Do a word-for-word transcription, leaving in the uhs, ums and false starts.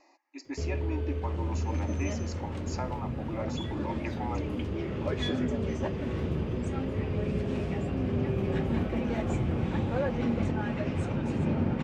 especialmente cuando los holandeses comenzaron a poblar su colonia con maní.